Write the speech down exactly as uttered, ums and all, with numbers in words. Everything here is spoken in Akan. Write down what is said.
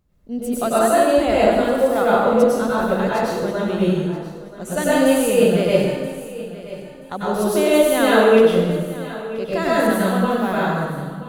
Nti ɔsane pɛ ɔno fra ɔmo aka akyi wɔn bɛyi. Ɔsane sie dɛ abosome na wɔretwa keka na mama